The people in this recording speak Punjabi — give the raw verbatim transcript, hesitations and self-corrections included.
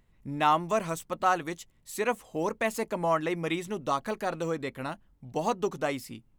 ਨਾਮਵਰ ਹਸਪਤਾਲ ਵਿੱਚ ਸਿਰਫ਼ ਹੋਰ ਪੈਸੇ ਕਮਾਉਣ ਲਈ ਮਰੀਜ਼ ਨੂੰ ਦਾਖ਼ਲ ਕਰਦੇ ਹੋਏ ਦੇਖਣਾ ਬਹੁਤ ਦੁਖਦਾਈ ਸੀ।